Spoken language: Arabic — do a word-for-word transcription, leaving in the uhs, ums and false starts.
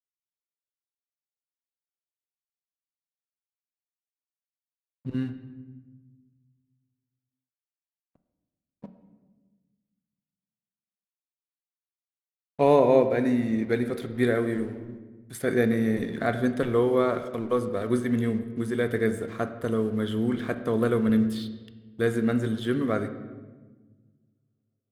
إمم. آه، آه، بقى لي بقى لي فترة كبيرة أوي و بس يعني عارف أنت اللي هو خلاص بقى جزء من يومي، جزء لا يتجزأ، حتى لو مشغول، حتى والله لو ما نمتش، لازم أنزل الgym بعد